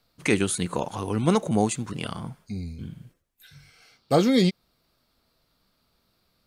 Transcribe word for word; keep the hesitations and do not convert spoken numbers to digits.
함께 해줬으니까 아, 얼마나 고마우신 분이야. 음. 음. 나중에 이